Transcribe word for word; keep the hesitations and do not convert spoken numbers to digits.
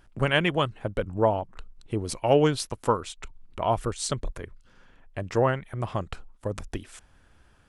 When anyone had been wronged, he was always the first to offer sympathy and join in the hunt for the thief.